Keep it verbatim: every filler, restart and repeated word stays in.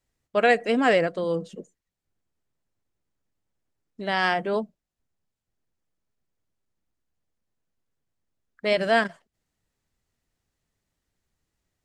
Correcto, es madera todo eso. Claro, ¿verdad?